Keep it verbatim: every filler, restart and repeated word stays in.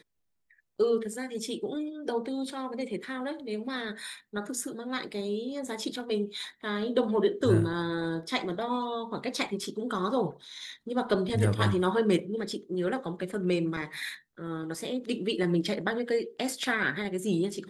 Ừ, thật ra thì chị cũng đầu tư cho vấn đề thể thao đấy, nếu mà nó thực sự mang lại cái giá trị cho mình. Cái đồng hồ điện tử Dạ, mà chạy mà đo khoảng cách chạy thì chị cũng có rồi, nhưng mà cầm theo điện dạ thoại vâng. thì nó hơi mệt. Nhưng mà chị nhớ là có một cái phần mềm mà ờ, nó sẽ định vị là mình chạy bao nhiêu cây extra hay là cái gì nha, chị